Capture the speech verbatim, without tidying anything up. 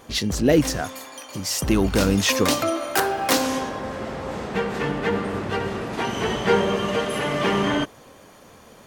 Later, he's still going strong.